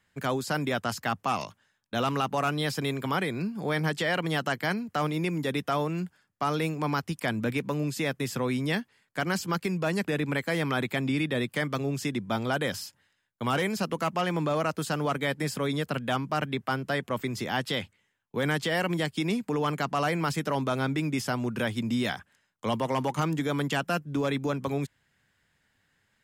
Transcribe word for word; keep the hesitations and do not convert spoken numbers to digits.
Kausan di atas kapal. Dalam laporannya Senin kemarin, U N H C R menyatakan tahun ini menjadi tahun paling mematikan bagi pengungsi etnis Rohingya karena semakin banyak dari mereka yang melarikan diri dari kamp pengungsi di Bangladesh. Kemarin, satu kapal yang membawa ratusan warga etnis Rohingya terdampar di pantai Provinsi Aceh. U N H C R meyakini puluhan kapal lain masih terombang-ambing di Samudra Hindia. Kelompok-kelompok H A M juga mencatat dua ribuan pengungsi